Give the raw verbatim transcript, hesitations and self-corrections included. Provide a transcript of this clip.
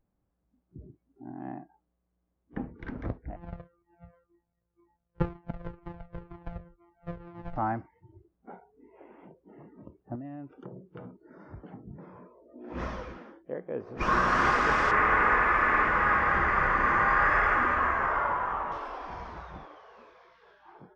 Đấy. Fine. Come in. There it goes.